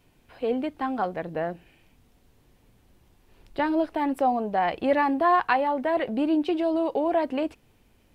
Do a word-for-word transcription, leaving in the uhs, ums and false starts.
элди таң калтырды. Жаңылыктардын соңунда Иранда аялдар биринчи жолу оор атлетика